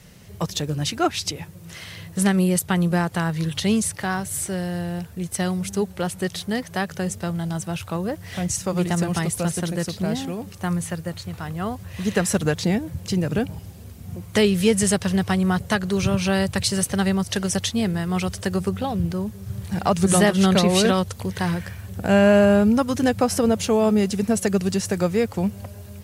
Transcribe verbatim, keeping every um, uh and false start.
od czego nasi goście. Z nami jest pani Beata Wilczyńska z Liceum Sztuk Plastycznych, tak? To jest pełna nazwa szkoły. Państwowe Witamy Liceum Państwa Sztuk Plastycznych serdecznie. Witamy serdecznie panią. Witam serdecznie. Dzień dobry. Tej wiedzy zapewne pani ma tak dużo, że tak się zastanawiam, od czego zaczniemy. Może od tego wyglądu? Od wyglądu z zewnątrz szkoły. I w środku, tak. E, no budynek powstał na przełomie dziewiętnastego dwudziestego wieku.